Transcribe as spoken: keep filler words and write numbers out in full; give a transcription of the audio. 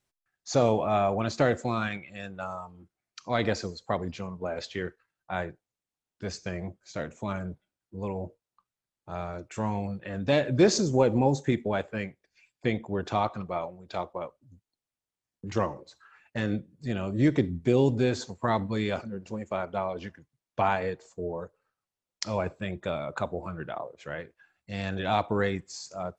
So uh, when I started flying in, um, oh, I guess it was probably June of last year, I this thing started flying a little uh, drone, and that this is what most people I think think we're talking about when we talk about drones. And you know, you could build this for probably one hundred twenty-five dollars. You could buy it for, oh, I think uh, a couple hundred dollars, right? And it operates uh,